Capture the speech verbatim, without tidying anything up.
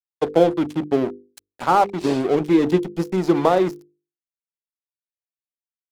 ponto, tipo, rápido, onde a gente precisa mais